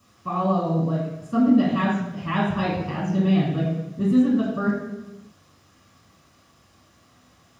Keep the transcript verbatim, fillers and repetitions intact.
follow, like, something that has has hype, has demand. Like, this isn't the first